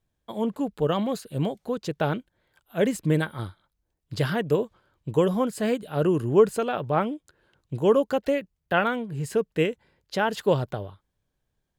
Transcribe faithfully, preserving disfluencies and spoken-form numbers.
ᱩᱱᱠᱩ ᱯᱚᱨᱟᱢᱚᱥ ᱮᱢᱚᱜ ᱠᱚ ᱪᱮᱛᱟᱱ ᱟᱹᱲᱤᱥ ᱢᱮᱱᱟᱜᱼᱟ ᱡᱟᱦᱟᱸᱭ ᱫᱚ ᱜᱚᱲᱦᱚᱱ ᱥᱟᱹᱦᱤᱡ ᱟᱹᱨᱩ ᱨᱩᱣᱟᱹᱲ ᱥᱟᱞᱟᱜ ᱵᱟᱝ ᱜᱚᱲᱚ ᱠᱟᱛᱮ ᱴᱟᱲᱟᱝ ᱦᱤᱥᱟᱹᱵᱛᱮ ᱪᱟᱨᱡ ᱠᱚ ᱦᱟᱛᱟᱣᱟ ᱾